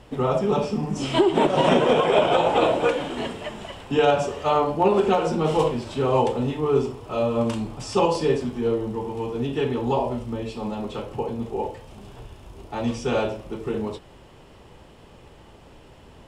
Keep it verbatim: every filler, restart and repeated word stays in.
Karate lessons. Yes, um, one of the characters in my book is Joe, and he was um, associated with the Aryan Brotherhood, and he gave me a lot of information on them, which I put in the book. And he said they're pretty much